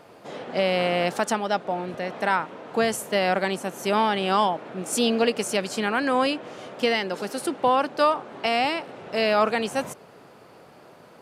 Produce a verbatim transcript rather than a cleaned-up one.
E facciamo da ponte tra queste organizzazioni o singoli che si avvicinano a noi chiedendo questo supporto e eh, organizzazioni